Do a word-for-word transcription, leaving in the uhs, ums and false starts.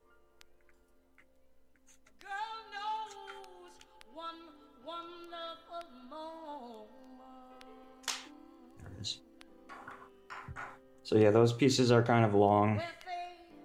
Girl knows one wonderful moment. There it is. So yeah, those pieces are kind of long.